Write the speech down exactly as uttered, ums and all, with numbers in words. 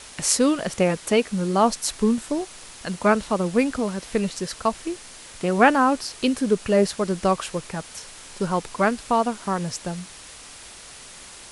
As soon as they had taken the last spoonful and Grandfather Winkle had finished his coffee, they ran out into the place where the dogs were kept to help Grandfather harness them.